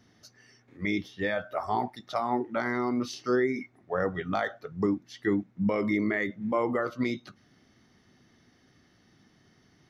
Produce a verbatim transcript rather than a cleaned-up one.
Meet you at the honky tonk down the street, where we like to boot, scoop, buggy, make Bogarts meet the